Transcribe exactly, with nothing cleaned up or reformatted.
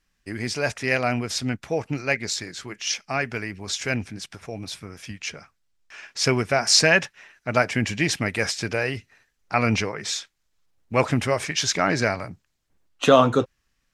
He's left the airline with some important legacies, which I believe will strengthen its performance for the future. So with that said, I'd like to introduce my guest today, Alan Joyce. Welcome to Our Future Skies, Alan. John, good